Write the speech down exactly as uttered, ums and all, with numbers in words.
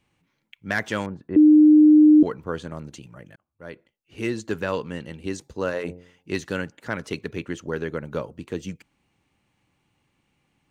Mac Jones is an important person on the team right now, right? His development and his play is going to kind of take the Patriots where they're going to go, because you